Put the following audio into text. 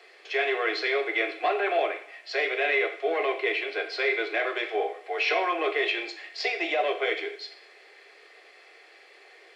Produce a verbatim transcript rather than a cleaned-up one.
January sale begins Monday morning. Save at any of four locations and save as never before. For showroom locations, see the yellow pages.